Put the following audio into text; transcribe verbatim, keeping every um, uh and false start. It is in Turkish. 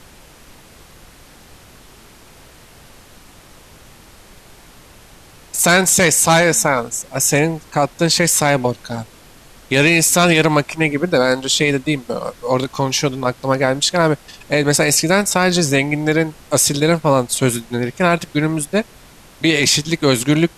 Sen şey Science. Senin kattığın şey cyborg abi. Yarı insan yarı makine gibi de bence şey de değil mi? Orada konuşuyordun aklıma gelmişken abi. Evet, mesela eskiden sadece zenginlerin, asillerin falan sözü dinlenirken artık günümüzde bir eşitlik, özgürlük